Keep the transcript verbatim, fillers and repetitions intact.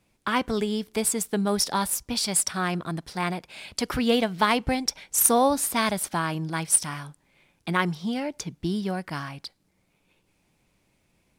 I believe this is the most auspicious time on the planet to create a vibrant, soul-satisfying lifestyle, and I'm here to be your guide.